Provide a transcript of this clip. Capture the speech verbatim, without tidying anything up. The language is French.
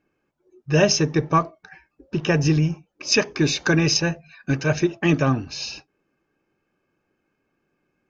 Dès cette époque, Piccadilly Circus connaissait un trafic intense.